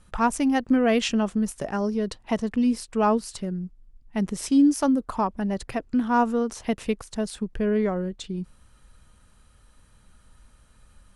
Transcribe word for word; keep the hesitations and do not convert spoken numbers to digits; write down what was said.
Passing admiration of Mister Elliot had at least roused him, and the scenes on the cob and at Captain Harville's had fixed her superiority.